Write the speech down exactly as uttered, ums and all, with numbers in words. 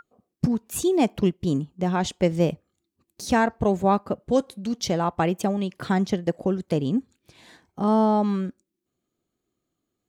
puține tulpini de H P V chiar provoacă, pot duce la apariția unui cancer de col uterin. Um,